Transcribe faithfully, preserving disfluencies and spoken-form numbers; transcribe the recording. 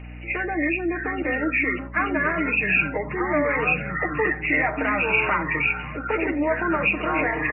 Cada nisso independente. Análises, opiniões, o porquê atrás dos fatos. Contribua para o nosso projeto.